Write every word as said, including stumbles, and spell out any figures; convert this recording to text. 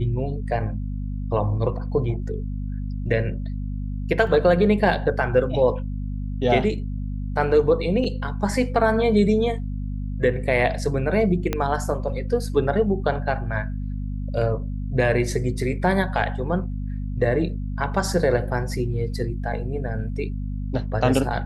bingungkan. Kalau menurut aku gitu. Dan kita balik lagi nih Kak ke Thunderbolt. Ya. Jadi Thunderbolt ini apa sih perannya jadinya? Dan kayak sebenarnya bikin malas nonton itu sebenarnya bukan karena uh, dari segi ceritanya Kak, cuman dari apa sih relevansinya cerita ini nanti nah, pada Thunder- saat